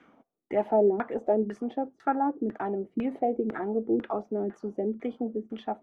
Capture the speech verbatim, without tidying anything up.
Der Verlag ist ein Wissenschaftsverlag mit einem vielfältigen Angebot aus nahezu sämtlichen Wissenschaften.